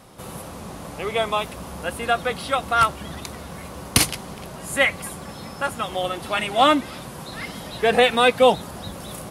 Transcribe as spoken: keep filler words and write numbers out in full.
Here we go, Mike. Let's see that big shot, pal. Six. That's not more than twenty-one. Good hit, Michael.